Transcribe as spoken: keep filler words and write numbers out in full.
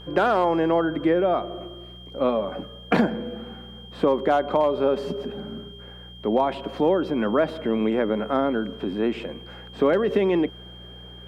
down in order to get up. Uh, so if God calls us to wash the floors in the restroom, we have an honored position. So everything in the